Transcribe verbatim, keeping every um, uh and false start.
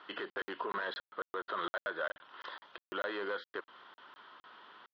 के तरीकों में ऐसा परिवर्तन लाया जाए कि जुलाई अगस्त के